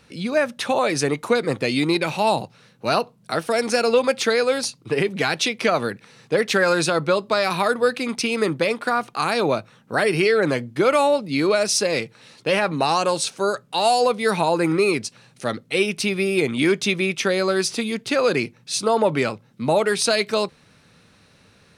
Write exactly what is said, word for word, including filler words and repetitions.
You have toys and equipment that you need to haul. Well, our friends at Aluma Trailers, they've got you covered. Their trailers are built by a hardworking team in Bancroft, Iowa, right here in the good old U S A. They have models for all of your hauling needs, from A T V and U T V trailers to utility, snowmobile, motorcycle.